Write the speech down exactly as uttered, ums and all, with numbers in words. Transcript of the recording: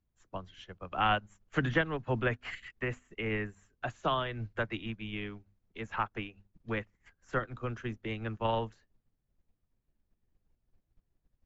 sponsorship of ads. For the general public, this is a sign that the E B U is happy with certain countries being involved.